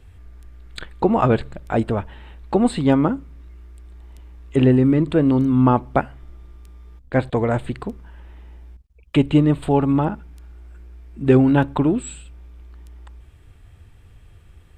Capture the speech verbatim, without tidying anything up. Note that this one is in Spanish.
¿Cómo? A ver, ahí te va. ¿Cómo se llama el elemento en un mapa cartográfico que tiene forma de una cruz